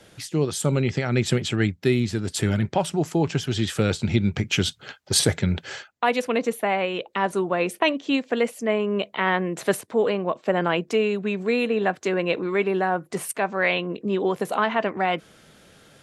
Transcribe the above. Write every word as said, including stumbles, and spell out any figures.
You saw the summer and you think, I need something to read. These are the two. And Impossible Fortress was his first and Hidden Pictures the second. I just wanted to say, as always, thank you for listening and for supporting what Phil and I do. We really love doing it. We really love discovering new authors. I hadn't read